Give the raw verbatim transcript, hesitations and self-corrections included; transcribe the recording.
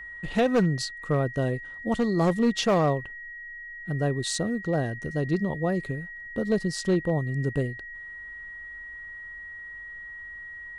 "Heavens!" cried they, "what a lovely child!" And they were so glad that they did not wake her, but let her sleep on in the bed.